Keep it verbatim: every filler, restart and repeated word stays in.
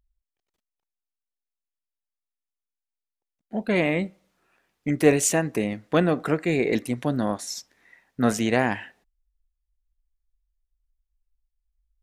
Ok, interesante. Bueno, creo que el tiempo nos, nos dirá.